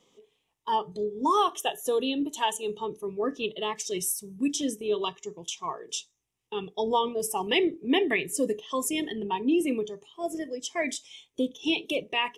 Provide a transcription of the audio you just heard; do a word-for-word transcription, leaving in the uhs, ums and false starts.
uh, blocks that sodium-potassium pump from working, it actually switches the electrical charge um, along those cell mem membranes. So the calcium and the magnesium, which are positively charged, they can't get back